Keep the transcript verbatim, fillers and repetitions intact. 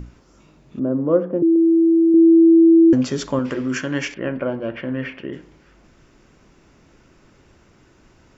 Members can balances, contribution history, and transaction history.